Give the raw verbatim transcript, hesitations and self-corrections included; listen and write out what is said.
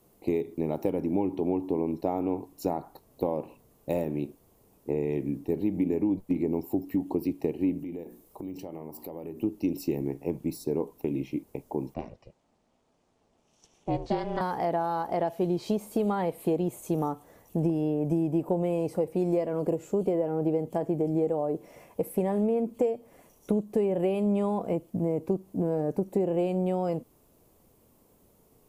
che nella terra di molto molto lontano Zack, Thor, Amy e il terribile Rudy, che non fu più così terribile, cominciarono a scavare tutti insieme e vissero felici e contenti. E Jenna era, era felicissima e fierissima di, di, di come i suoi figli erano cresciuti ed erano diventati degli eroi, e finalmente tutto il regno, e, eh, tut, eh, tutto il regno